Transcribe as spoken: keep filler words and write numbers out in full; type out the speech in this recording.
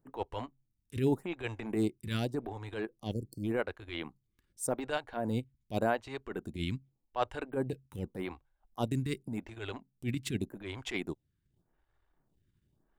ക്കൊപ്പം രോഹിൽഖണ്ഡിന്റെ രാജഭൂമികൾ അവർ കീഴടക്കുകയും സബിത ഖാനെ പരാജയപ്പെടുത്തുകയും പഥർഗഡ് കോട്ടയും അതിന്റെ നിധികളും പിടിച്ചെടുക്കുകയും ചെയ്തു.